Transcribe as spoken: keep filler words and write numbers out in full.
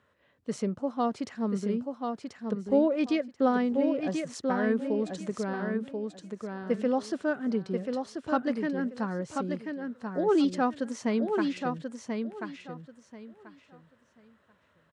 The simple-hearted Humbly, the, simple-hearted humbly, the poor idiot blindly, poor idiot as the sparrow falls to the ground, falls to the ground. The philosopher and idiot, the philosopher publican and, and Pharisee, publican and Pharisee, all eat after the same all fashion. Eat after the same fashion.